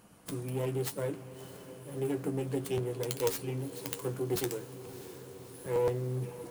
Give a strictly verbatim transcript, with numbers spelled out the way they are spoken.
vi describe, and you have to make the changes like s linux equal to decibel, and